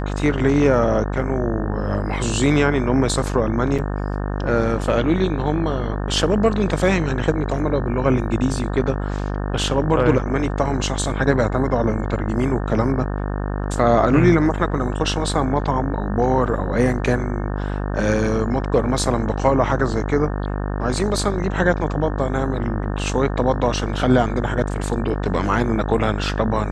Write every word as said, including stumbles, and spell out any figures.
كتير ليا كانوا آه، محظوظين يعني ان هم يسافروا المانيا. آه، فقالوا لي ان هم الشباب برضو انت فاهم يعني خدمه عملاء باللغه الانجليزي وكده. فالشباب برضو ايوه. الالماني بتاعهم مش احسن حاجه، بيعتمدوا على المترجمين والكلام ده. فقالوا لي امم. لما احنا كنا بنخش مثلا مطعم او بار او ايا كان، آه، متجر مثلا بقاله حاجه زي كده، وعايزين مثلا نجيب حاجات نتبضع، نعمل شويه تبضع عشان نخلي عندنا حاجات في الفندق تبقى معانا ناكلها نشربها